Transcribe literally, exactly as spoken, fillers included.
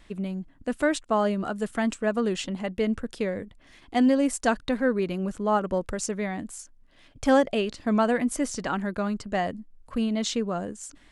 evening, the first volume of the French Revolution had been procured, and Lily stuck to her reading with laudable perseverance, till at eight her mother insisted on her going to bed, queen as she was.